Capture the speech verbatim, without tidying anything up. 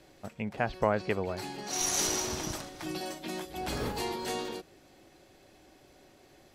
in cash prize giveaway.